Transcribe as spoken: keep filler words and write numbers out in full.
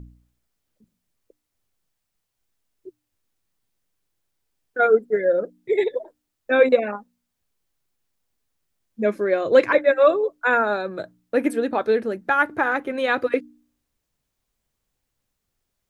So true. Oh yeah. No, for real. Like I know, um, like it's really popular to like backpack in the Appalachian.